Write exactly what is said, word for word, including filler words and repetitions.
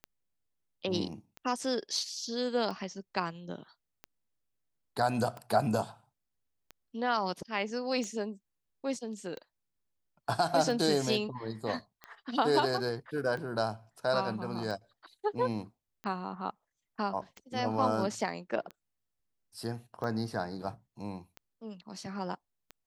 ？A，嗯，它是湿的还是干的？干的干的，那我猜是卫生卫生纸、卫生纸对，没巾。错没错，对对对，是的是的，猜的好好好很正确。嗯，好好好好，好，现在换我那么想一个。行，换你想一个。嗯，嗯，我想好了。